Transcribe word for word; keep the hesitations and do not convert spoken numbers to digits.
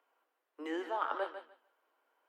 Nedvarme.